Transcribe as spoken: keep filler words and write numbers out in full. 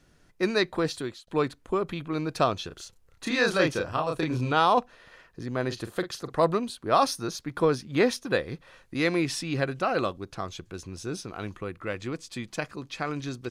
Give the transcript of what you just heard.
in their quest to exploit poor people in the townships. Two years later, how are things now? Has he managed to fix the problems? We asked this because yesterday the M E C had a dialogue with township businesses and unemployed graduates to tackle challenges